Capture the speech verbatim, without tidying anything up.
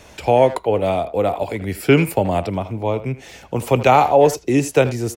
Talk oder, oder auch irgendwie Filmformate machen wollten. Und von da aus ist dann dieses